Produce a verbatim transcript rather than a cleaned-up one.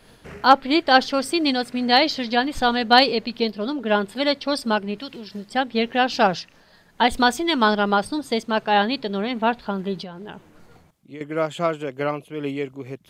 Ապրիլի տասնչորսին Նինոցմինդայի շրջանի Սամեբայի էպիկենտրոնում գրանցվել է չորս մագնիտուդ ուժգնությամբ երկրաշարժ։ Այս մասին է մանրամասնում սեյսմակայանի տնօրեն Վարդ Խանդլիջյանը։ Երկրաշարժը գրանցվել է երկու հետ